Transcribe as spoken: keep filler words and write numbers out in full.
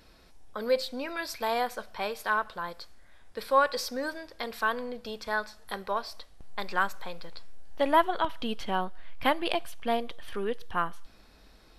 on which numerous layers of paste are applied, before it is smoothed and finally detailed, embossed, and last painted. The level of detail can be explained through its path.